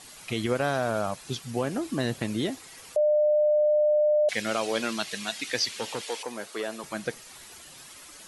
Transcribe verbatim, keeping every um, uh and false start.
que yo era pues bueno, me defendía, que no era bueno en matemáticas, y poco a poco me fui dando cuenta